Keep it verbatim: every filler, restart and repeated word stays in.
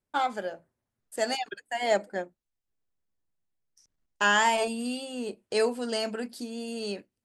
palavra. Você lembra dessa época? Aí eu lembro que